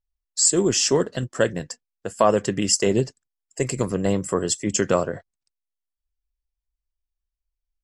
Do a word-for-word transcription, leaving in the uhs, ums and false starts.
Sue is short and pregnant, the father-to-be stated, thinking of a name for his future daughter.